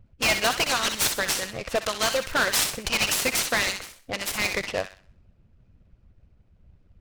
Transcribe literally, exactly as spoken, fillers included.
He had nothing on his person except a leather purse containing six francs and his handkerchief.